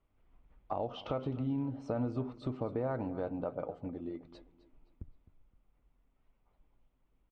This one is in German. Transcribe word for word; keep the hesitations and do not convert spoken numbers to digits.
Auch Strategien, seine Sucht zu verbergen, werden dabei offengelegt.